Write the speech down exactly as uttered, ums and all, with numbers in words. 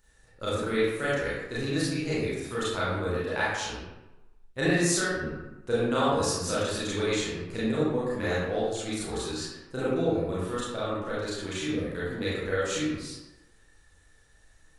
of the great Frederick that he misbehaved the first time he went into action, and it is certain that a novice in such a situation can no more command all its resources than a boy when first bound apprentice to a shoemaker can make a pair of shoes.